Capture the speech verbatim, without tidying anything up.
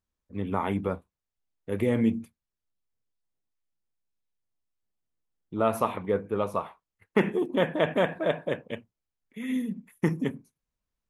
ابن اللعيبة يا جامد. لا صح بجد، لا صح.